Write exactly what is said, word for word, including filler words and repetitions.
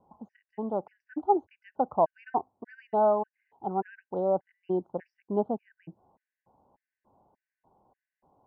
Gender can sometimes be difficult. We don't really know and we're not aware of the needs that are significant.